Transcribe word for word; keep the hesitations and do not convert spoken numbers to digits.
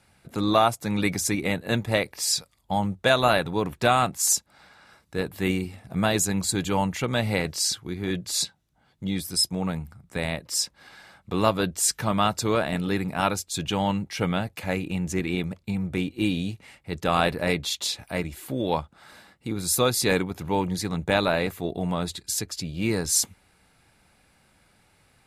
the lasting legacy and impact on ballet, the world of dance, that the amazing Sir John Trimmer had. We heard news this morning that beloved kaumātua and leading artist Sir John Trimmer, K N Z M M B E, had died aged eighty-four. He was associated with the Royal New Zealand Ballet for almost sixty years.